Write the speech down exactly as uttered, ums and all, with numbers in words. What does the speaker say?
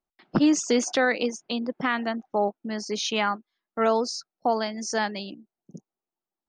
His sister is independent folk musician Rose Polenzani.